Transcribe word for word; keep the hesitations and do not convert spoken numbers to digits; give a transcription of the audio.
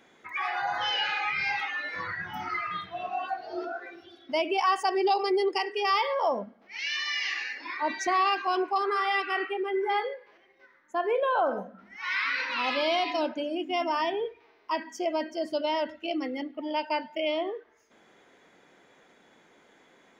देखिए आज सभी लोग मंजन करके आए हो। अच्छा कौन कौन आया करके मंजन? सभी लोग। अरे तो ठीक है भाई, अच्छे बच्चे सुबह उठ के मंजन कुल्ला करते हैं।